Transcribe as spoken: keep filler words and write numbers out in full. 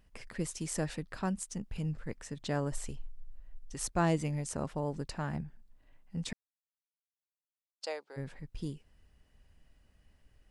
Christy suffered constant pinpricks of jealousy, despising herself all the time, and trying to disturb her of her peace.